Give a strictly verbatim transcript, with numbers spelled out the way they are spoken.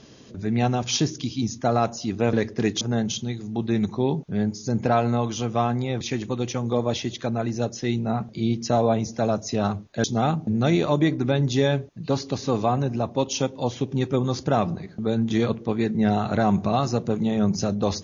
Wymiana wszystkich instalacji elektrycznych w budynku, więc centralne ogrzewanie, sieć wodociągowa, sieć kanalizacyjna i cała instalacja elektryczna. No i obiekt będzie dostosowany dla potrzeb osób niepełnosprawnych. Będzie odpowiednia rampa zapewniająca dostęp